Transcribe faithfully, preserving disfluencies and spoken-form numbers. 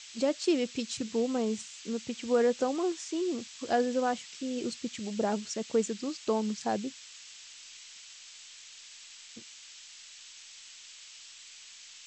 Já tive pitbull, mas meu pitbull era tão mansinho. Às vezes eu acho que os pitbull bravos é coisa dos donos, sabe?